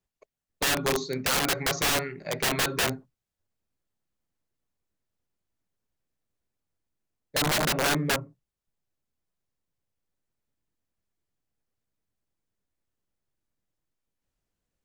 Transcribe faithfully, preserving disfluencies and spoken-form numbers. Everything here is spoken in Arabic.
طيب بص، انت عندك مثلا كام مادة؟ كام مادة مهمة؟